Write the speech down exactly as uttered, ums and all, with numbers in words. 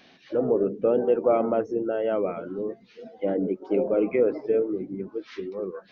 no mu rutonde rw'amazina y'abantu iyandikwa ryose mu nyuguti nkuru